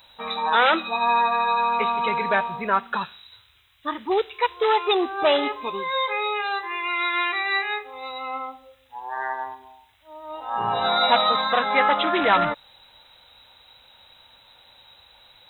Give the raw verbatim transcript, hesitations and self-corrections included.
Es tikai gribētu zināt, kas. Varbūt, ka to zina Pēteris. Tad uzprasiet taču viņam.